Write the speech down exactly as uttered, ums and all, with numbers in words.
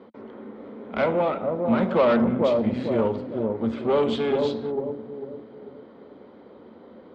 I want my garden to be filled with roses